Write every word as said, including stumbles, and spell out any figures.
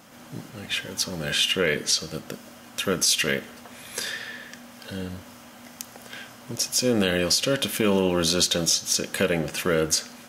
Make sure it's on there straight so that the thread's straight. And once it's in there, you'll start to feel a little resistance. It's at cutting the threads.